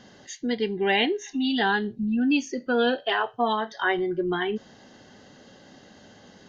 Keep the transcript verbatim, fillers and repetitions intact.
Mit dem Grants Milan Municipal Airport einen gemeinsamen